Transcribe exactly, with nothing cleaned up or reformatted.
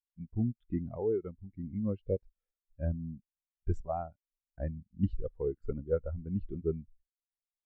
ein Punkt gegen Aue oder ein Punkt gegen Ingolstadt, ähm, das war ein Nicht-Erfolg, sondern wir, da haben wir nicht unseren